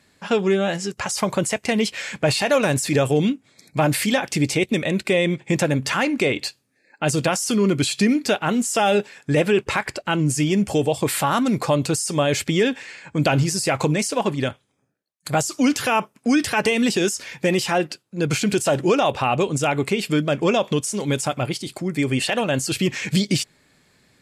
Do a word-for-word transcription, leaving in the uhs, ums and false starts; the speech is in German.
Sache, wo es passt vom Konzept her nicht. Bei Shadowlands wiederum waren viele Aktivitäten im Endgame hinter einem Timegate. Also, dass du nur eine bestimmte Anzahl Level Pakt ansehen pro Woche farmen konntest zum Beispiel. Und dann hieß es, ja, komm nächste Woche wieder. Was ultra, ultra dämlich ist, wenn ich halt eine bestimmte Zeit Urlaub habe und sage, okay, ich will meinen Urlaub nutzen, um jetzt halt mal richtig cool WoW Shadowlands zu spielen, wie ich